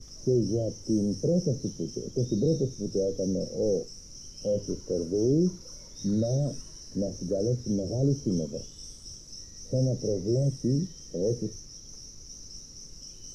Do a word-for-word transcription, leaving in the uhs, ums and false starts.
και για την πρόταση που, και την πρόταση που του έκανε ο Όσιος Κορδούης να, να συγκαλέσει μεγάλη σύνοδο, σαν να προβλέπει ο Όσιος